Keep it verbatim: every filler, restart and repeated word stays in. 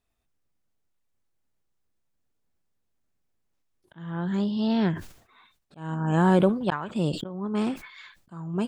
Ờ hay ha. Trời ơi đúng giỏi thiệt luôn á má. Còn mấy